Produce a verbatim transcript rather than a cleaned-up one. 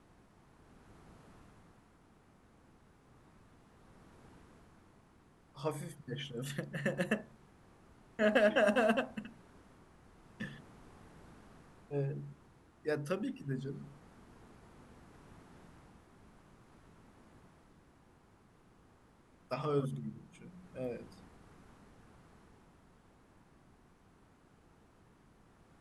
Hafif meşref. Evet. Ya tabii ki de canım. Daha özgürlükçü. Evet.